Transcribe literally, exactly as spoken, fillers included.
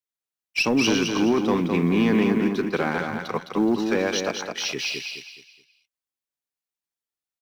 Soms is it goed om die meningen út te dragen troch doelfêste aksjes.